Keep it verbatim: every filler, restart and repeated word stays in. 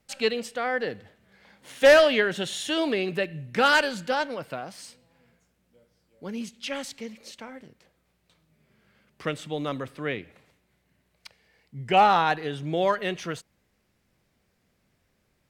Just getting started. Failure is assuming that God is done with us when he's just getting started. Principle number three. God is more interested